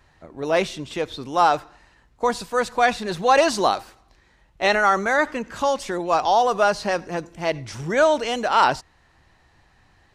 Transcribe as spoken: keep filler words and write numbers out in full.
relationships with love. Of course, the first question is, what is love? And in our American culture, what all of us have, have had drilled into us